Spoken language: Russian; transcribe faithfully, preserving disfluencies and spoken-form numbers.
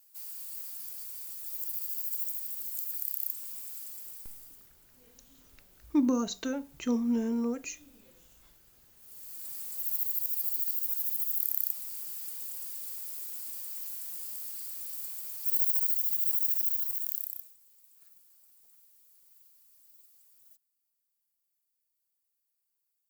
баста темная ночь.